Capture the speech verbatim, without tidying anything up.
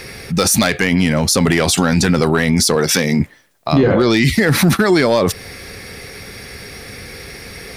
the sniping, you know, somebody else runs into the ring sort of thing. Uh, yeah. Really, really a lot of.